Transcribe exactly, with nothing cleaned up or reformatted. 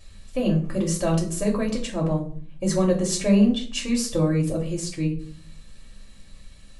thing could have started so great a trouble is one of the strange, true stories of history.